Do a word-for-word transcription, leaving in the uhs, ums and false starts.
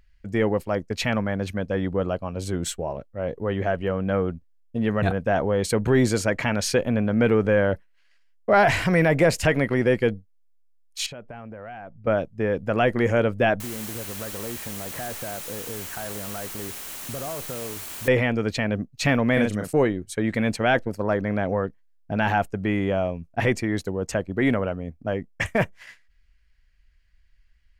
deal with like the channel management that you would like on a Zeus wallet, right? Where you have your own node and you're running yeah. it that way. So Breeze is like kind of sitting in the middle there. Right. I mean, I guess technically they could shut down their app, but the the likelihood of that being because of regulation like Cash App is, is highly unlikely. But also they handle the channel channel management for you, so you can interact with the Lightning Network and not have to be. Um, I hate to use the word techie, but you know what I mean. Like,